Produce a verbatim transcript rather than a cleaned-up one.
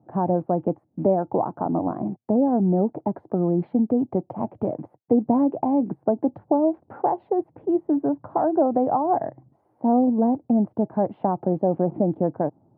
avocados like it's their guac on the line. They are milk expiration date detectives. They bag eggs like the twelve precious pieces of cargo they are. So let Instacart shoppers overthink your groceries.